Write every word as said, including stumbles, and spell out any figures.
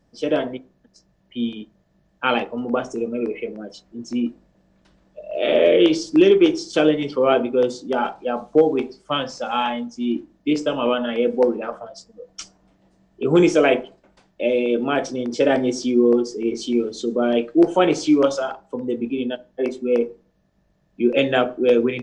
sheda ni p I like on mobile stadium maybe we match. It's a little bit challenging for us because yeah, you're bored with fans. And this time around, I'm bored with our fans. When it's like a match in Cheddar is serious, serious. So, like, all fun is serious from the beginning. That is where you end up winning